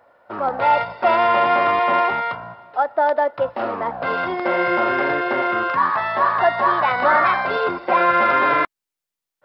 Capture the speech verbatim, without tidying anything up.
込めてお届けします。こちらの渚